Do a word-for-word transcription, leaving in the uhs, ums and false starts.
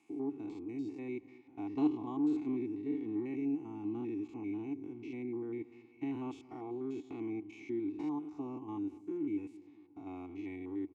Wednesday, uh, Doug Palmer, I made the decision meeting on Monday the twenty-ninth of January, and House Hours, I made sure the Talent Club on the thirtieth of January.